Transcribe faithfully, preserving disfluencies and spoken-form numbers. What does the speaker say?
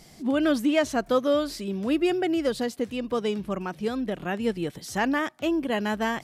Buenos días a todos y muy bienvenidos a este tiempo de información de Radio Diocesana en Granada